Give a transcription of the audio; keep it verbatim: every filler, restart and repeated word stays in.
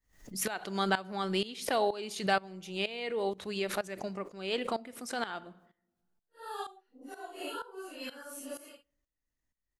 Sei lá, tu mandava uma lista, ou eles te davam dinheiro, ou tu ia fazer a compra com ele, como que funcionava? Não, então tem algumas meninas assim,